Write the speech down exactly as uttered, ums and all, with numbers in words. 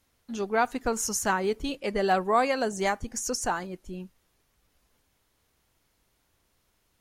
Geographical Society e della Royal Asiatic Society.